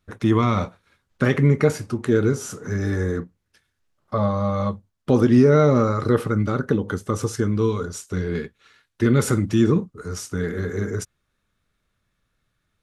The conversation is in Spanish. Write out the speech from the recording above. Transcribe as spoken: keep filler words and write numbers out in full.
perspectiva técnica, si tú quieres, eh, ah, podría refrendar que lo que estás haciendo este, tiene sentido. Este, e- e-